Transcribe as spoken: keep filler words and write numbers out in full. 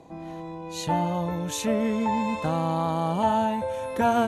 小时代，感